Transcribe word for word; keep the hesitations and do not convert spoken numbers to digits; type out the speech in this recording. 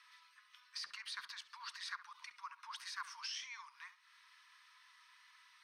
Σκέψε αυτές πώς τις αποτύπωνε, πώς τις αφοσίωνε.